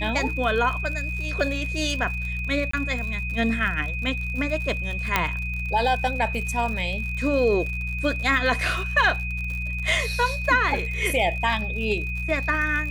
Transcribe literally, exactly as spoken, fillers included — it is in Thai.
อ้าว กันหัวเราะคนนั้นทีคนนี้ทีแบบไม่ได้ตั้งใจทำงานเงินหายไม่ไม่ได้เก็บเงินแขกแล้วเราต้องรับผิดชอบไหมถูกฝึกงานแล้วก็แบบต้องจ่ายเสียตังค์อีกเสียตังค์